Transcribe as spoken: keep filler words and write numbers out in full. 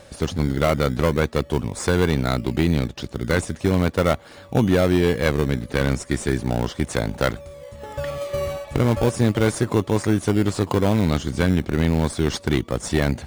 istočnog grada Drobeta Turnu Severi na dubini od četrdeset kilometara, objavio je Evromediteranski seizmološki centar. Prema posljednjem preseku od posljedica virusa korona u našoj zemlji preminulo su još tri pacijenta.